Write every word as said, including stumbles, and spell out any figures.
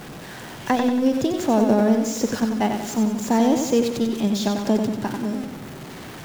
I am waiting for Lawrence to come back from Fire Safety and Shelter Department.